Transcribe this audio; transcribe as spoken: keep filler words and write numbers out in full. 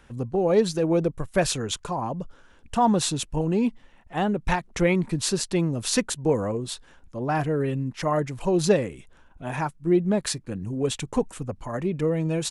Of the boys, there were the professor's cob, Thomas's pony, and a pack train consisting of six burros, the latter in charge of Jose, a half-breed Mexican who was to cook for the party during their